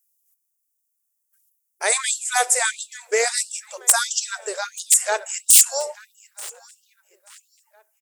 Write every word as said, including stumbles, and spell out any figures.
האם האינפלציה המדוברת היא תוצאה של יצירת ייצור?